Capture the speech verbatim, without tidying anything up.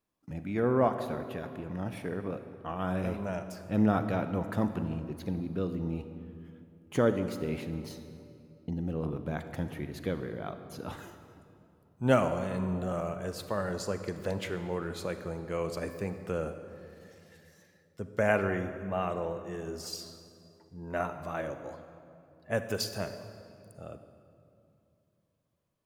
Maybe you're a rock star, Chappie, I'm not sure, but I am not. am not got no company that's going to be building me charging stations in the middle of a backcountry discovery route, so... No, and uh, as far as like adventure motorcycling goes, I think the the battery model is not viable at this time. Uh,